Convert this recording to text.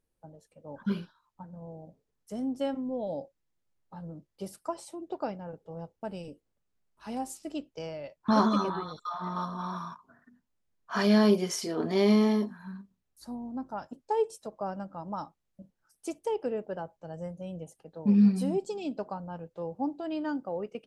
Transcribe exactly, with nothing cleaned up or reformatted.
たんですけど、はい。あの全然もうあのディスカッションとかになるとやっぱり早すぎて入っていけないんですよね。ああ、早いですよね。そうなんかいち対いちとかなんかまあちっちゃいグループだったら全然いいんですけうど、じゅういちん。にんとかになると本当になんか置いて